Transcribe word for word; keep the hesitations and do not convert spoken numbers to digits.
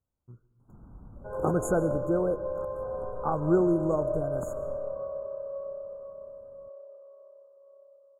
I'm excited to do it. I really love Dennis.